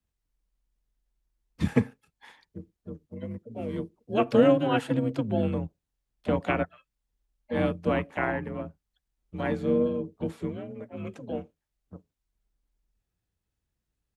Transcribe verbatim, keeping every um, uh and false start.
O filme é muito bom. E o o The ator eu não Thunder acho ele achei muito muito bom bom. não, que é o cara Então. é, do iCarly lá. Mas o o filme é é muito bom.